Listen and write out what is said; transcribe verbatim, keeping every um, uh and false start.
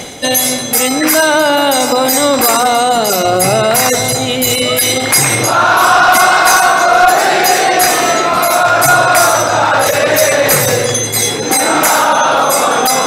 वृंदावनवासी